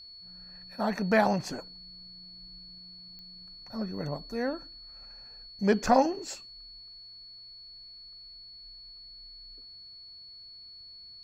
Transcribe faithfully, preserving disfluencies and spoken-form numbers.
And I could balance it. I'll get right about there. Midtones.